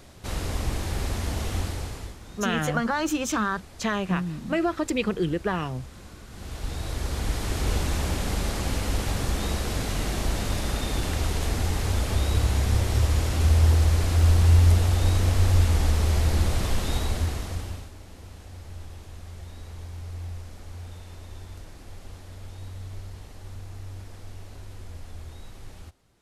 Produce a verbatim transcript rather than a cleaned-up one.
มามันก็ชี้ชัดใช่ค่ะไม่ว่าเขาจะมีคนอื่นหรือเปล่า